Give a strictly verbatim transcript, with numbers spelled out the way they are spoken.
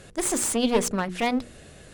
This is serious, my friend.